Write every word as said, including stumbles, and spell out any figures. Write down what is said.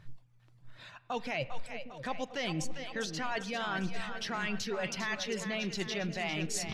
Okay, okay, a couple things. Here's Todd Young trying to attach his name to Jim Banks.